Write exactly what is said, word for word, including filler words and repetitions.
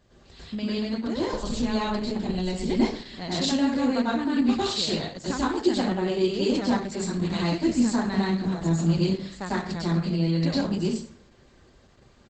මේනකොට ඔස්ට්‍රේලියාවට පැමිණලා සිටින ශ්‍රී ලංකාවේ වර්තමාන විපක්ෂය සමිති ජනබලවේගයේ ජාතික සංවිධායක තිසරණනායක මහතා සමගින් සාකච්ඡාවක නිරතව ඔබගේ